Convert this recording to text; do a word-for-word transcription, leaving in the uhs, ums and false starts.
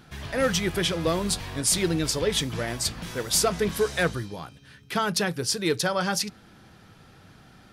energy-efficient loans, and ceiling insulation grants, there is something for everyone. Contact the City of Tallahassee